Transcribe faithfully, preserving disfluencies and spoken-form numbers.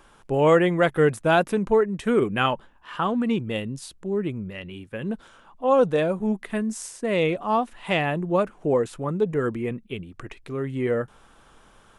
Sporting records, that's important too. Now, how many men, sporting men even, are there who can say offhand what horse won the Derby in any particular year?